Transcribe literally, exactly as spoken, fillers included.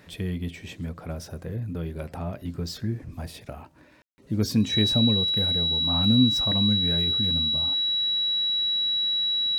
저에게 주시며 가라사대 너희가 다 이것을 마시라. 이것은 죄 사함을 얻게 하려고 많은 사람을 위하여 흘리는 바